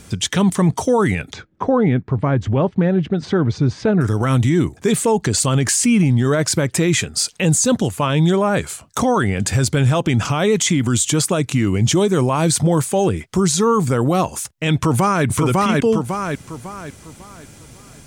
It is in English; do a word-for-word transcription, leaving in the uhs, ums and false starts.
It's come from Corient. Corient provides wealth management services centered around you. They focus on exceeding your expectations and simplifying your life. Corient has been helping high achievers just like you enjoy their lives more fully, preserve their wealth, and provide for provide, the people. Provide, provide, provide, provide.